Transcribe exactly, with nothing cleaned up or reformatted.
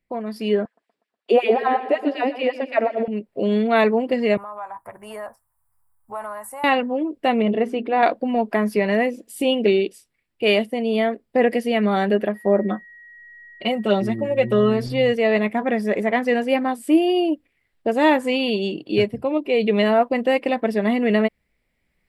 conocido. Y ellos antes, tú sabes que ellos sacaron un, un álbum que se llama Balas Perdidas. Bueno, ese álbum también recicla como canciones de singles que ellas tenían, pero que se llamaban de otra forma. Entonces, como que todo eso yo Mm. decía, ven acá, pero esa, esa canción no se llama así, cosas así. Y, y es como que yo me daba cuenta de que las personas genuinamente